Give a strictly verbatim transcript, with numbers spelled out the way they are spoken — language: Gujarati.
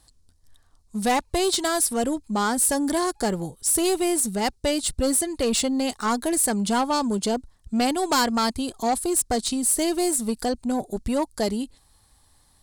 વેબ પેજના સ્વરૂપમાં સંગ્રહ કરવો સેવ એઝ વેબ પેજ પ્રેઝન્ટેશનને આગળ સમજાવવા મુજબ મેનૂબારમાંથી ઓફિસ પછી સેવ એઝ વિકલ્પનો ઉપયોગ કરી